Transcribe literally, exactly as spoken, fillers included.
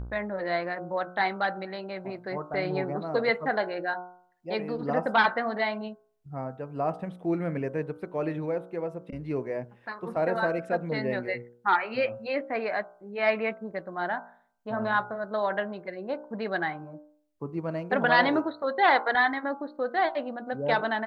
Spend हो जाएगा, बहुत टाइम बाद मिलेंगे हाँ, भी तो बहुत इससे टाइम हो ये गया ना उसको भी अच्छा अब। लगेगा। यार एक दूसरे से लास्ट बातें हो जाएंगी। हाँ, जब लास्ट टाइम स्कूल में मिले थे, जब से कॉलेज हुआ है उसके बाद सब चेंज ही हो गया है। सब तो उसके सारे बाद सारे एक साथ सब मिल चेंज हो जाएंगे। गए। हाँ, ये हाँ ये सही है, अच्छ- ये आइडिया ठीक है तुम्हारा, कि हम यहाँ हाँ, पे मतलब ऑर्डर नहीं करेंगे, खुद ही बनाएंगे। खुद ही बनाएंगे पर हमारा। बनाने में कुछ सोचा है, बनाने में कुछ सोचा है कि मतलब क्या यार बनाना